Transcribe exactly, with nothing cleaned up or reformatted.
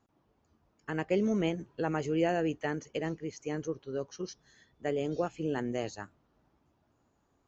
En aquell moment, la majoria d'habitants eren cristians ortodoxos de llengua finlandesa.